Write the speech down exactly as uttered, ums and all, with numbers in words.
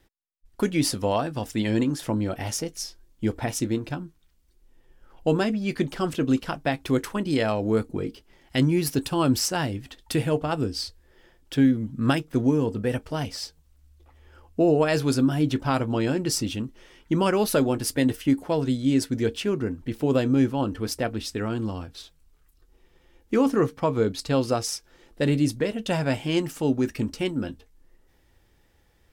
Could you survive off the earnings from your assets, your passive income? Or maybe you could comfortably cut back to a twenty-hour work week and use the time saved to help others, to make the world a better place. Or, as was a major part of my own decision, you might also want to spend a few quality years with your children before they move on to establish their own lives. The author of Proverbs tells us that it is better to have a handful with contentment